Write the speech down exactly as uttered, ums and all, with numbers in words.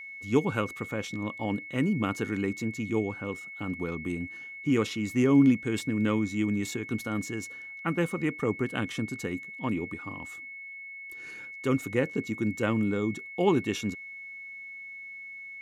your health professional on any matter relating to your health and well-being. He or she is the only person who knows you and your circumstances, and therefore the appropriate action to take on your behalf. Don't forget that you can download all editions